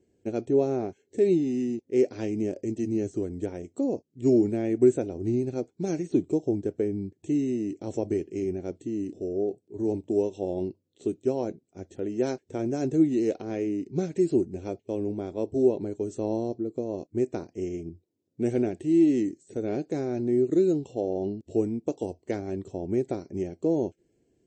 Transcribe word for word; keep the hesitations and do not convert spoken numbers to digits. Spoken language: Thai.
นะครับที่ว่าเทคโนโลยี เอ ไอ เนี่ยเอนจิเนียร์ส่วนใหญ่ก็อยู่ในบริษัทเหล่านี้นะครับมากที่สุดก็คงจะเป็นที่ Alphabet เองนะครับที่โหรวมตัวของสุดยอดอัจฉริยะทางด้านเทคโนโลยี เอ ไอ มากที่สุดนะครับรองลงมาก็พวก Microsoft แล้วก็ Meta เองในขณะที่สถานการณ์ในเรื่องของผลประกอบการของ Meta เนี่ยก็